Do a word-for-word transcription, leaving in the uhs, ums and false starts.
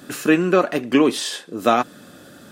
Ffrind o'r eglwys, dda.